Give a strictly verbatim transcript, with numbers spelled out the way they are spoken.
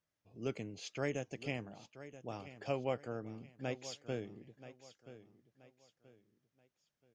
looking straight at the camera while coworker makes food.